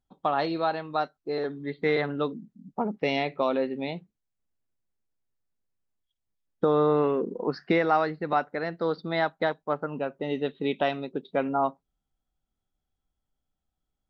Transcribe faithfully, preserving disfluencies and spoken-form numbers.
पढ़ाई के बारे में बात जैसे हम लोग पढ़ते हैं कॉलेज में, तो उसके अलावा जैसे बात करें तो उसमें आप क्या पसंद करते हैं, जैसे फ्री टाइम में कुछ करना हो।